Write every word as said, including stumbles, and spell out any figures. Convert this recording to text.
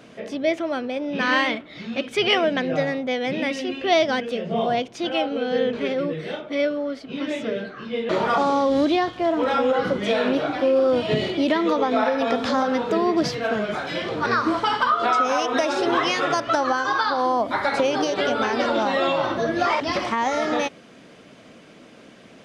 집에서만 맨날 액체괴물 만드는데 맨날 실패해가지고 액체괴물 배우, 배우고 싶었어요. 어, 우리 학교랑 달라서 재밌고 이런 거 만드니까 다음에 또 오고 싶어요. 제니까 신기한 것도 많고 즐길 게 많은 거 같아요. 다음에